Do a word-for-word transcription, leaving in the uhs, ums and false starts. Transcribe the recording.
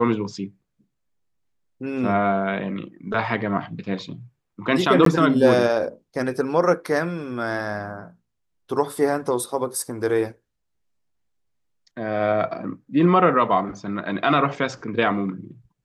هو مش بسيط. امم فيعني ده حاجة ما حبيتهاش يعني، ما دي كانش عندهم كانت سمك بوري. ال كانت المرة الكام آه، تروح فيها انت واصحابك اسكندرية؟ آه، دي المرة الرابعة مثلا، يعني أنا أروح فيها اسكندرية عموما يعني.